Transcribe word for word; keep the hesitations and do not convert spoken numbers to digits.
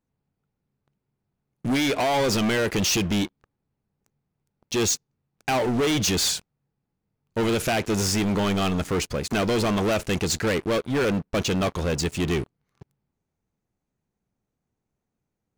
we all as Americans should be just outrageous over the fact that this is even going on in the first place. Now, those on the left think it's great. Well, you're a bunch of knuckleheads if you do.